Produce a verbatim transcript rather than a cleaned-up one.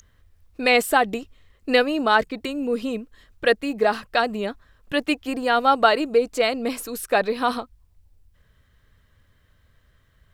ਮੈਂ ਸਾਡੀ ਨਵੀਂ ਮਾਰਕੀਟਿੰਗ ਮੁਹਿੰਮ ਪ੍ਰਤੀ ਗ੍ਰਾਹਕਾਂ ਦੀਆਂ ਪ੍ਰਤੀਕੀਰਿਆਵਾਂ ਬਾਰੇ ਬੇਚੈਨ ਮਹਿਸੂਸ ਕਰ ਰਿਹਾ ਹਾਂ।